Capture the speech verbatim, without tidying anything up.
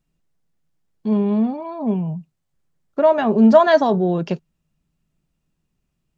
음. 그러면 운전해서 뭐 이렇게